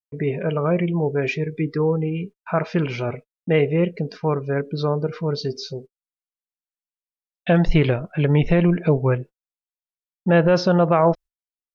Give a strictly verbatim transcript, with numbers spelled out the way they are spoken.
به الغير المباشر بدون حرف الجر. Mij werkend voorwerp zonder voorzetsel. أمثلة. المثال الأول: ماذا سنضع